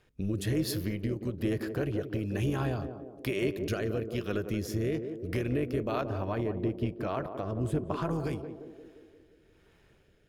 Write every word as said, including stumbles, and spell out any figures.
مجھے اس ویڈیو کو دیکھ کر یقین نہیں آیا کہ ایک ڈرائیور کی غلطی سے گرنے کے بعد ہوائی اڈے کی کارٹ قابو سے باہر ہو گئی۔